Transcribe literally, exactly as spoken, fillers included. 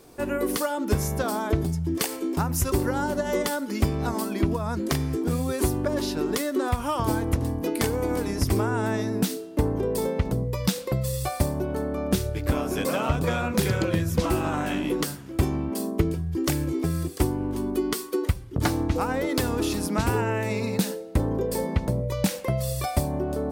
From the start, I'm so proud I am the only one who is special in the heart. The girl is mine, because the doggone girl is mine. I know she's mine.